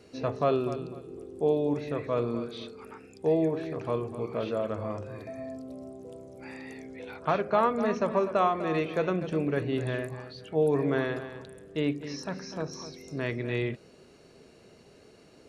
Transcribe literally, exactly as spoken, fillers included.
सफल और सफल और सफल होता जा रहा है। हर काम में सफलता मेरे कदम चूम रही है और मैं एक सक्सेस मैग्नेट